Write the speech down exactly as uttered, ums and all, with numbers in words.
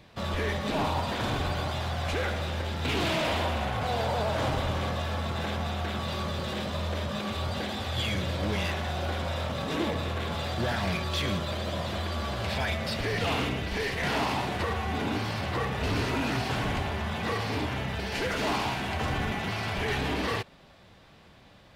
You win. Round two. Fight.